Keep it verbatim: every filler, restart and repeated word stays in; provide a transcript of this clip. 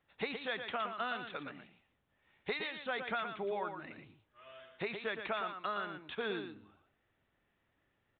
He said, come unto me. He didn't say, come toward me. He said, come unto